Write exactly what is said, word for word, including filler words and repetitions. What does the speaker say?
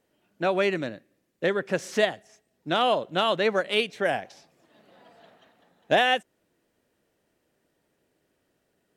No, wait a minute. They were cassettes. No, no, they were eight tracks. That's